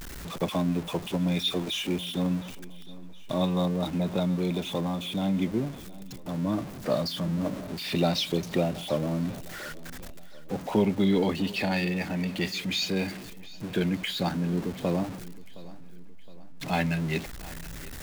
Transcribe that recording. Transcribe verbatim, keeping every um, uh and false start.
kafanda toplamaya çalışıyorsun. Allah Allah neden böyle falan filan gibi. Ama daha sonra flashbackler falan, o kurguyu, o hikayeyi, hani geçmişe dönük sahneleri falan aynen yedim.